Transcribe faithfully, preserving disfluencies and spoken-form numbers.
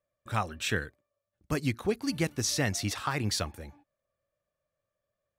collared shirt, but you quickly get the sense he's hiding something.